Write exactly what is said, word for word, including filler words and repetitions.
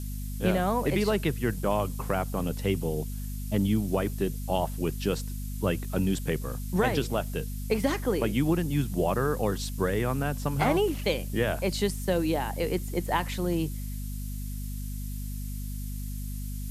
Yeah. You know? It'd be like if your dog crapped on a table and you wiped it off with just like a newspaper right. and just left it. Exactly. Like you wouldn't use water or spray on that somehow? Anything. Yeah. It's just so, yeah. It, it's it's actually...